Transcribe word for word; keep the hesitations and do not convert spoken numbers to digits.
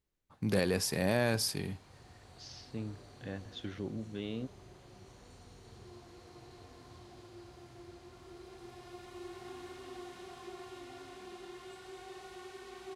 D L S S. Sim, é, esse jogo bem.